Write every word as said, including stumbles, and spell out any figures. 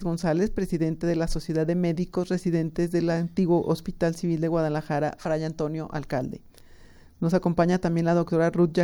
González, presidente de la Sociedad de Médicos Residentes del antiguo Hospital Civil de Guadalajara, Fray Antonio Alcalde. Nos acompaña también la doctora Ruth